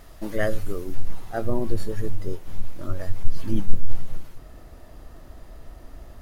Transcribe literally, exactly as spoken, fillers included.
Glasgow avant de se jeter dans la Clyde.